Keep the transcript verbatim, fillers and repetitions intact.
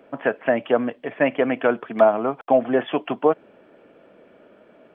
cette cinquième, cinquième école primaire-là. Ce qu'on voulait surtout pas,